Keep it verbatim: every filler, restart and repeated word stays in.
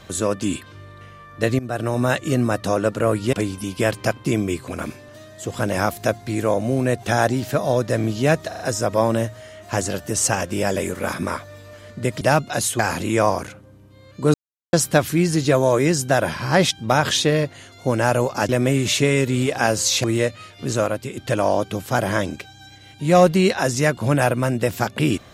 آزادی. در این برنامه این مطالب را یک پی دیگر تقدیم می کنم. سخن هفته پیرامون تعریف آدمیت از زبان حضرت سعدی علیه الرحمه. دکتاب از شهریار. گذشته از تفویض جوایز در هشت بخش هنر و ادب شعری از شوی وزارت اطلاعات و فرهنگ. یادی از یک هنرمند فقید.